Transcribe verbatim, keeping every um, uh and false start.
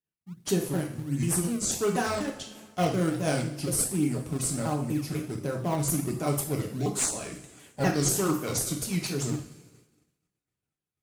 different reasons for that, other than just being a personality trait that they're bossy, but that's what it looks like on the surface to teachers. And